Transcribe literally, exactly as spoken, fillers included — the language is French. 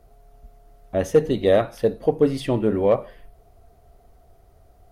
À cet égard, cette proposition de loi